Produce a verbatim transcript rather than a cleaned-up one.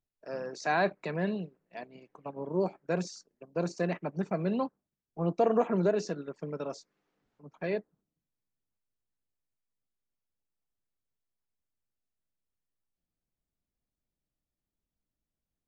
آه، ساعات كمان يعني كنا بنروح درس لمدرس تاني احنا بنفهم منه، ونضطر نروح للمدرس اللي في المدرسه. أنت متخيل؟